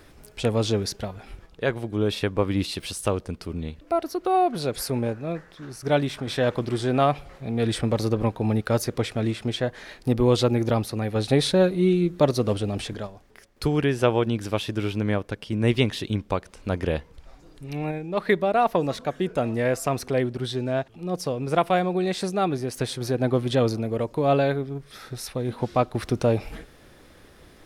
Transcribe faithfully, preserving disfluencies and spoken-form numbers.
przeważyły sprawy. Jak w ogóle się bawiliście przez cały ten turniej? Bardzo dobrze w sumie. No, zgraliśmy się jako drużyna, mieliśmy bardzo dobrą komunikację, pośmialiśmy się, nie było żadnych dram, co najważniejsze i bardzo dobrze nam się grało. Który zawodnik z waszej drużyny miał taki największy impact na grę? No chyba Rafał, nasz kapitan, nie? Sam skleił drużynę. No co, z Rafałem ogólnie się znamy, jesteśmy z jednego wydziału, z jednego roku, ale swoich chłopaków tutaj